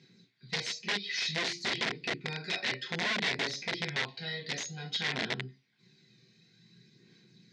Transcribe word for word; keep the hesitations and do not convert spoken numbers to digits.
Westlich schließt sich im Gebirge Altona der westliche Hauptteil des Nan Shan an.